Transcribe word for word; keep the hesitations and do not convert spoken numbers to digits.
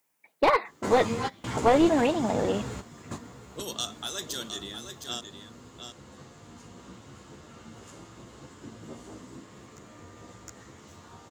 Yeah. What What have you been reading lately? Oh, uh, I like Joan Didion. I like Joan uh, Didion. Uh,